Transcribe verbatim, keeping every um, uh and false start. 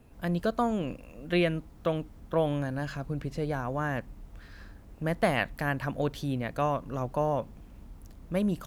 อันนี้ก็ต้องเรียนตรงๆนะครับคุณพิชยาว่าแม้แต่การทำ โอ ที เนี่ยก็เราก็ไม่มี